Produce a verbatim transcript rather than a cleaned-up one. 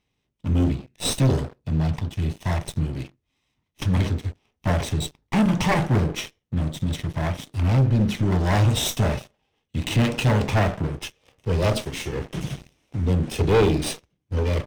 The movie, still a Michael J. Fox movie. Michael J. Fox says, I'm a cockroach, notes Mister Fox, and I've been through a lot of stuff. You can't kill a cockroach. Well, that's for sure. And then today's, well,